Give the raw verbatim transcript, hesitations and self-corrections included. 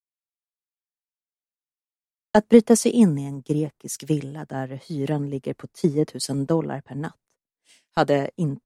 Att bryta sig in i en grekisk villa där hyran ligger på tio tusen dollar per natt hade inte